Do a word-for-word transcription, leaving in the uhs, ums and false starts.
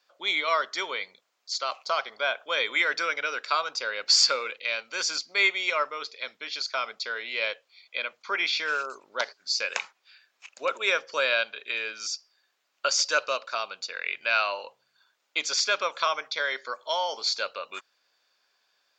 We are doing Stop Talking That Way. We are doing another commentary episode, and this is maybe our most ambitious commentary yet, and I'm pretty sure record-setting. What we have planned is a step-up commentary. Now, it's a step-up commentary for all the step-up movies.